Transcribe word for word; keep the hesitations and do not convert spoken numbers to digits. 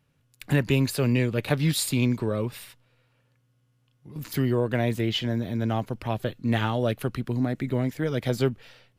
and it being so new, like, have you seen growth through your organization and, and the non-for-profit now, like for people who might be going through it? Like, has there